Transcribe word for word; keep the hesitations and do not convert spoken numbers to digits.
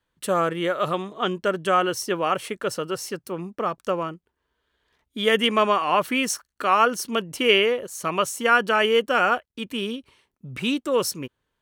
आचार्य, अहम् अन्तर्जालस्य वार्षिकसदस्यत्वं प्राप्तवान्। यदि मम आफ़ीस् काल्स् मध्ये समस्या जायेत इति भीतोऽस्मि।